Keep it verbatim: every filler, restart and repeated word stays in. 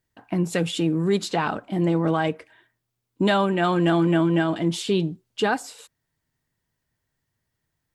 And so she reached out and they were like, no, no, no, no, no. And she just